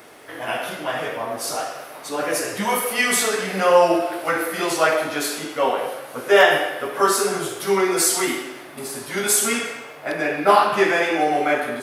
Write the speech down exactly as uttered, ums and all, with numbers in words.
and I keep my hip on this side. So like I said, do a few so that you know what it feels like to just keep going. But then, the person who's doing the sweep needs to do the sweep and then not give any more momentum.